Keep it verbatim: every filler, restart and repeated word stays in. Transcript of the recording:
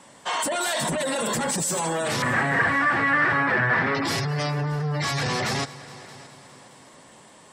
So I'd like to play another country song, right?